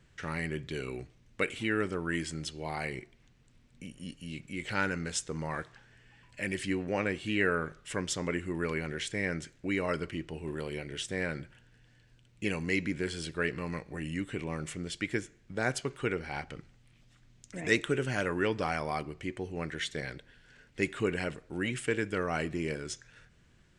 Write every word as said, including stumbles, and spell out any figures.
trying to do, but here are the reasons why y- y- you kind of missed the mark. And if you want to hear from somebody who really understands, we are the people who really understand. You know, maybe this is a great moment where you could learn from this, because that's what could have happened. Right. They could have had a real dialogue with people who understand. They could have refitted their ideas